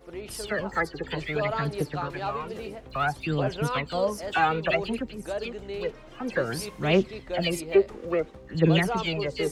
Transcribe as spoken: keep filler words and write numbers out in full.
certain parts of the country when it comes to suburban moms or a few lesson cycles. Um, but I think if we stick with hunters, right, and they stick with the messaging that this